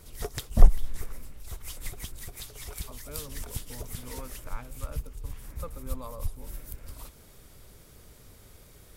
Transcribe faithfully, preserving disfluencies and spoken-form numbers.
حرفيا انا ممكن اسوان اللي هو تعال بقى انت طب يلا على اسوان.